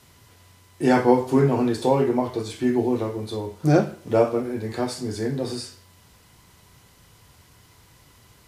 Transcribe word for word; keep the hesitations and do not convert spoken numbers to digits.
Ich habe vorhin noch eine Story gemacht, dass ich Bier geholt habe und so. Ja? Und da hat man in den Kasten gesehen, dass es